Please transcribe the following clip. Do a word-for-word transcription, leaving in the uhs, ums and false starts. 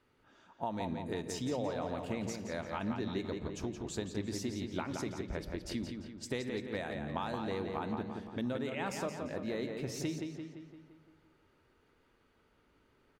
Om en øh, ti-årig amerikansk rente ligger på to procent, det vil sige i et langsigtet perspektiv stadigvæk være en meget lav rente. Men når det er sådan, at jeg ikke kan se